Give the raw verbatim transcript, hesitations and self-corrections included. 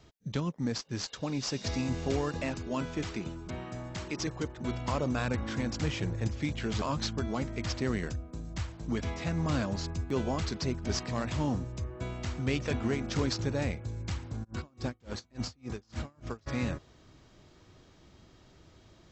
Don't miss this twenty sixteen Ford F one fifty. It's equipped with automatic transmission and features Oxford white exterior. With ten miles, you'll want to take this car home. Make a great choice today. Contact us and see this car firsthand.